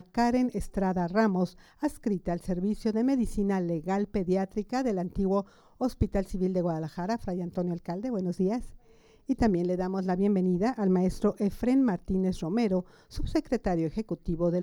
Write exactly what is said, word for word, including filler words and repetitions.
Karen Estrada Ramos, adscrita al Servicio de Medicina Legal Pediátrica del antiguo Hospital Civil de Guadalajara. Fray Antonio Alcalde, buenos días. Y también le damos la bienvenida al maestro Efrén Martínez Romero, subsecretario ejecutivo del